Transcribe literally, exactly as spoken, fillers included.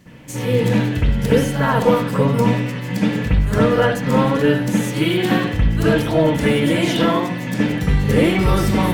De savoir comment un battement de cils peut tromper les gens. Les mots